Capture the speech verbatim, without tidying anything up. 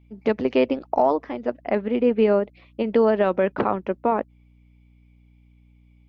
duplicating all kinds of everyday wear into a rubber counterpart.